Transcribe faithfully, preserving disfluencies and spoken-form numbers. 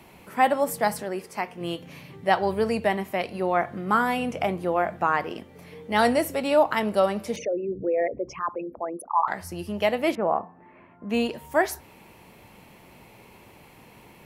incredible stress relief technique that will really benefit your mind and your body. Now in this video, I'm going to show you where the tapping points are so you can get a visual. The first